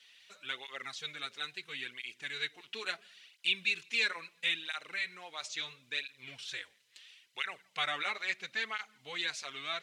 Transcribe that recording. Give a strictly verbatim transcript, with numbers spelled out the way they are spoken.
la Gobernación del Atlántico y el Ministerio de Cultura invirtieron en la renovación del museo. Bueno, para hablar de este tema voy a saludar